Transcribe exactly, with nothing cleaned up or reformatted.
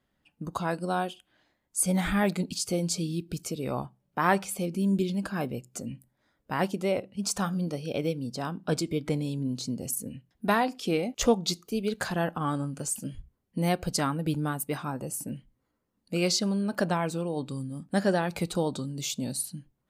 Bu kaygılar seni her gün içten içe yiyip bitiriyor. Belki sevdiğin birini kaybettin. Belki de hiç tahmin dahi edemeyeceğim acı bir deneyimin içindesin. Belki çok ciddi bir karar anındasın. Ne yapacağını bilmez bir haldesin. Ve yaşamın ne kadar zor olduğunu, ne kadar kötü olduğunu düşünüyorsun.